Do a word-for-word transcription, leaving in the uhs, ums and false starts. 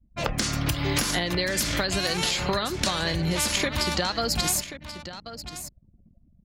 And there's President Trump on his trip to Davos. To trip to Davos. To